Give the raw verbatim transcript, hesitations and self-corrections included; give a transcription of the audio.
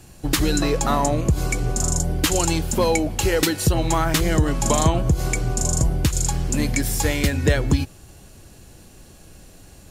Really on twenty-four carats on my herringbone. Niggas saying that we